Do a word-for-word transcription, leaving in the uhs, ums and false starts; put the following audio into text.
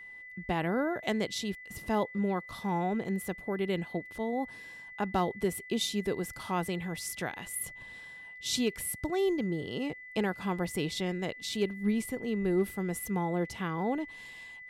better and that she felt more calm and supported and hopeful about this issue that was causing her stress. She explained to me in our conversation that she had recently moved from a smaller town